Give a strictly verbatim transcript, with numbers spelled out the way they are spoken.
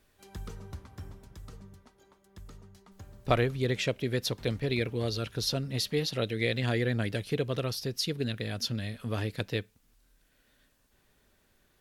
Բարև երեքշաբթի վեց օկտեմբեր երկու հազար քսան S B S ռադիոգյանի հայերեն հայտակիրը պատրաստեց եւ կներկայացնե Վահե Քաթեփ